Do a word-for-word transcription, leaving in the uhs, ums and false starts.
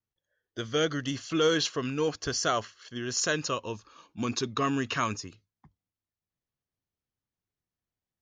The Verdigris flows from north to south through the center of Montgomery County.